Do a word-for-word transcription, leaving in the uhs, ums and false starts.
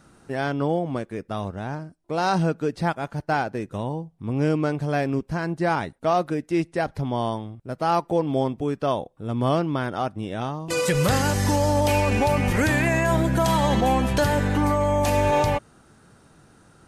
ya no mai ke tao ra kla he ke chak akata te ko mnge man khlai nu than jai ko ke chi chap thmong la ta kon mon pui to la mon man ot ni ao chma kon mon riang ko mon ta klo